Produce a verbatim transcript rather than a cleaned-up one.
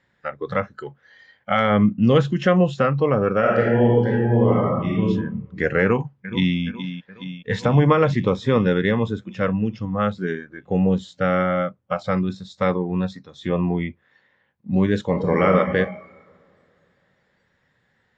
narcotráfico. Um, no escuchamos tanto, la verdad. Tengo, tengo amigos en Guerrero y, y, y está muy mal la situación. Deberíamos escuchar mucho más de, de cómo está pasando ese estado, una situación muy, muy descontrolada. Pero